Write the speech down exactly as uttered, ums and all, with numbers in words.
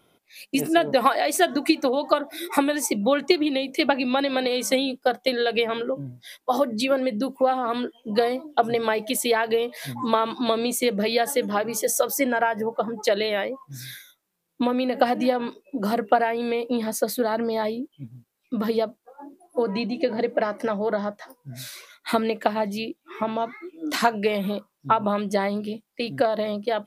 इतना द हाँ, ऐसा दुखित होकर हमारे से बोलते भी नहीं थे, बाकी मने-मने ऐसे ही करते लगे हम लोग। हुँ। बहुत जीवन में दुःख हुआ, हम गए, अपने मायके से आ गए। हुँ। माँ मम्मी से, भैया से, भाभी से सबसे नाराज़ होकर हम चले आए। हुँ। मम्मी ने कहा दिया घर पर आई मैं, यहाँ ससुराल में आई। हुँ। भैया वो दीदी के घरे प्रार्थना हो रहा था। हुँ। हमने कहा जी हम अब थक गए हैं, अब हम जाएँगे। तो ये कह रहे हैं कि आप